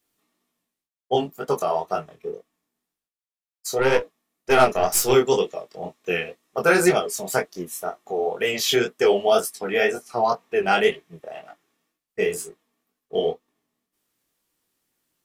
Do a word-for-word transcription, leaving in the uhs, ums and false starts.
音符とかはわかんないけど。それってなんかそういうことかと思って、まあ、とりあえず今そのさっき言ってた、こう練習って思わずとりあえず触って慣れるみたいなフェーズを